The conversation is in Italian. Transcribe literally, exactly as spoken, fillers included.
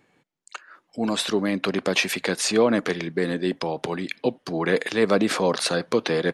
Uno strumento di pacificazione per il bene dei popoli, oppure leva di forza e potere